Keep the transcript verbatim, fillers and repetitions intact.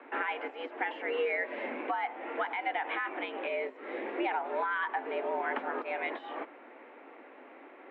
high disease pressure year, but what ended up happening is we had a lot of navel orange worm damage.